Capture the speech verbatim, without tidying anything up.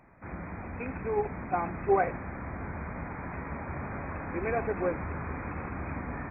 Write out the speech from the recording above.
into some twelve. Primera secuencia.